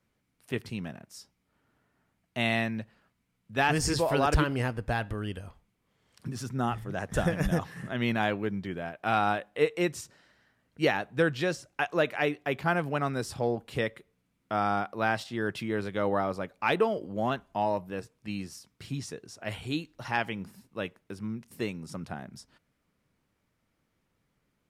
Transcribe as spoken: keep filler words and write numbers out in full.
fifteen minutes. And that's this people, is for the time people, you have the bad burrito. This is not for that time. No, I mean, I wouldn't do that. Uh, it, it's, yeah, they're just like, I, I kind of went on this whole kick uh, last year or two years ago where I was like, I don't want all of this, these pieces. I hate having like things sometimes.